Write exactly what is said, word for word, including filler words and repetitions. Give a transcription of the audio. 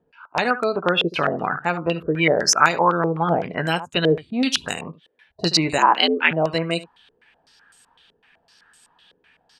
I don't go to the grocery store anymore. I haven't been for years. I order online, and that's been a huge thing to do that. And I know they make